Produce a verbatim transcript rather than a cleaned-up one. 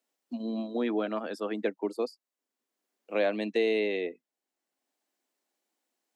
muy buenos esos intercursos. Realmente